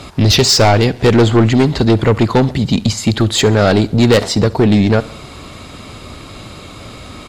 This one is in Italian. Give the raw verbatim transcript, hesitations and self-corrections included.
necessarie per lo svolgimento dei propri compiti istituzionali diversi da quelli di natura